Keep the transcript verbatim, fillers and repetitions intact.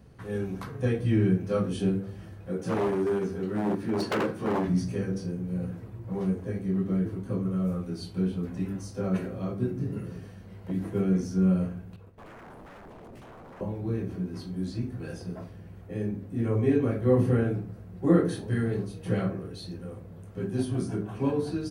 And thank you, Tabitha. I tell you, it really feels good to play with these cats, and uh, I want to thank everybody for coming out on this special Dienstag Abend, because uh, long way for this music lesson. And you know, me and my girlfriend, we're experienced travelers, you know, but this was the closest